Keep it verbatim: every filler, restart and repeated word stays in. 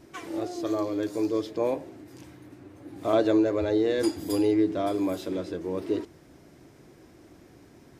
अस्सलाम वालेकुम दोस्तों, आज हमने बनाई है भुनी हुई दाल माशाल्लाह से बहुत ही